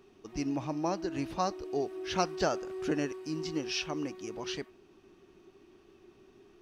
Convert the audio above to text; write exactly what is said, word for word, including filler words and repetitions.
তিন মোহাম্মদ, রিফাত ও সাজ্জাদ ট্রেনের ইঞ্জিনের সামনে গিয়ে বসে।